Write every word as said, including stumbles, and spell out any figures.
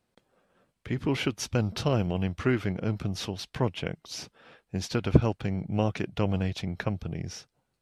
People should spend time on improving open source projects instead of helping market-dominating companies.